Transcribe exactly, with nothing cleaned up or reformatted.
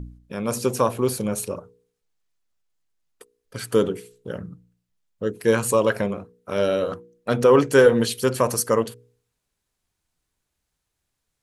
يعني الناس تدفع فلوس وناس لا، تختلف يعني. اوكي هسألك انا. آه، انت قلت مش بتدفع تذكرته.